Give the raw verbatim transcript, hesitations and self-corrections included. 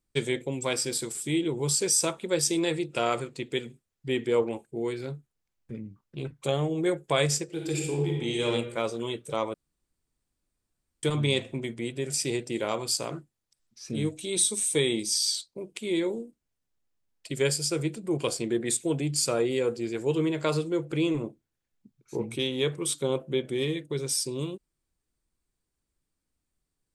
Você vê como vai ser seu filho, você sabe que vai ser inevitável, tipo, ele beber alguma coisa. Sim. Então, meu pai sempre testou bebida lá em casa, não entrava. Tinha um ambiente Uhum. com bebida, ele se retirava, sabe? E o Sim. que isso fez? Com que eu tivesse essa vida dupla, assim, bebia escondido, saía, eu dizia, vou dormir na casa do meu primo, porque Sim. ia para os cantos beber, coisa assim.